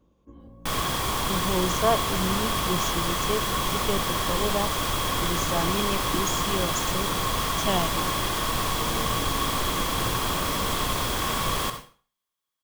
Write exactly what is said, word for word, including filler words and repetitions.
Duhuza imyigishirize ku buryo dukorera ibizamini ku isi yose icyarimwe.